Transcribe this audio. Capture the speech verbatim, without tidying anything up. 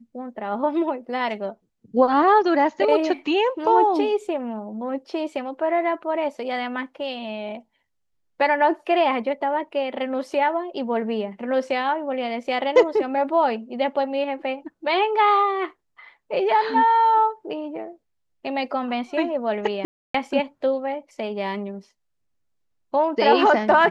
un trabajo muy largo. ¡Wow! Duraste mucho Sí, tiempo. muchísimo, muchísimo, pero era por eso. Y además que, pero no creas, yo estaba que renunciaba y volvía, renunciaba y volvía, decía renuncio, me voy. Y después mi jefe, venga, y yo no, y yo, y me convenció Ay, y volvía. Y así estuve seis años. Fue un seis trabajo años.